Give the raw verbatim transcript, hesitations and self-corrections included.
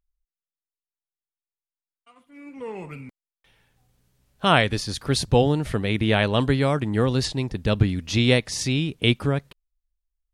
Hi, this is Chris Boland from A D I Lumberyard, and you're listening to W G X C Acra.